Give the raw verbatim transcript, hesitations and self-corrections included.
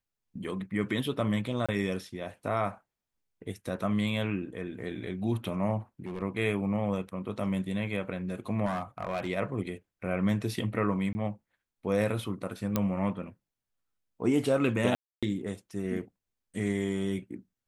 Yo, yo pienso también que en la diversidad está, está también el, el, el, el gusto, ¿no? Yo creo que uno de pronto también tiene que aprender como a, a variar porque realmente siempre lo mismo puede resultar siendo monótono. Oye, Charles, vean, y este, eh,